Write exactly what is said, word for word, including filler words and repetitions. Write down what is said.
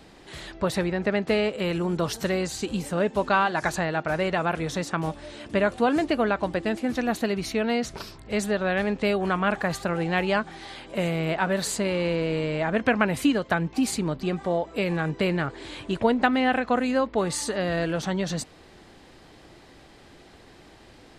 Pues evidentemente el uno dos tres hizo época, La Casa de la Pradera, Barrio Sésamo, pero actualmente con la competencia entre las televisiones es verdaderamente una marca extraordinaria eh, haberse haber permanecido tantísimo tiempo en antena. Y Cuéntame ha recorrido pues eh, los años